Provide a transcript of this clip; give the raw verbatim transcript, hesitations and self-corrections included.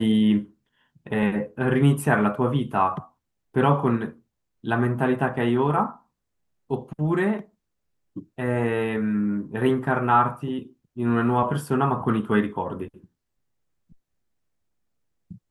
eh, riniziare la tua vita, però con la mentalità che hai ora, oppure ehm, reincarnarti in una nuova persona, ma con i tuoi ricordi.